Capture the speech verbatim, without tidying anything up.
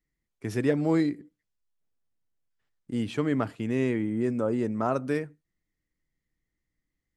Que sería muy... Y yo me imaginé viviendo ahí en Marte